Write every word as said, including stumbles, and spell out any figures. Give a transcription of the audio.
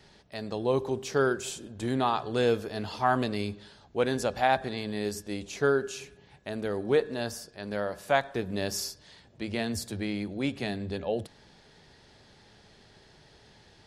and the local church do not live in harmony, what ends up happening is the church and their witness and their effectiveness begins to be weakened and ultimately